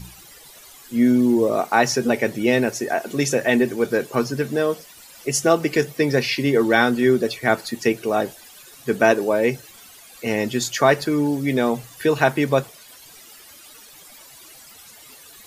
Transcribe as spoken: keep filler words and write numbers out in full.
you, uh, I said like at the end, at, at least I ended with a positive note. It's not because things are shitty around you that you have to take life the bad way, and just try to, you know, feel happy about